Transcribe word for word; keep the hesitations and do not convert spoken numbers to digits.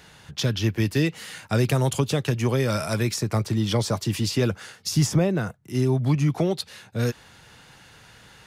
ChatGPT, avec un entretien qui a duré avec cette intelligence artificielle six semaines. Et au bout du compte... Euh